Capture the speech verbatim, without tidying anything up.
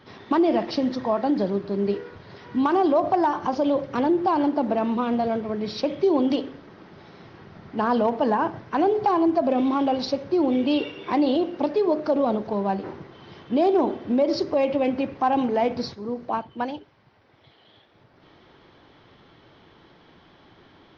మన రక్షించుకోవడం జరుగుతుంది. మన లోపల అసలు అనంత అనంత బ్రహ్మాండాలైనటువంటి శక్తి ఉంది. నా లోపల అనంత అనంత బ్రహ్మాండాల శక్తి ఉంది అని ప్రతి ఒక్కరూ అనుకోవాలి. నేను మెరిసిపోయేటువంటి పరం లైట్ స్వరూపాత్మని.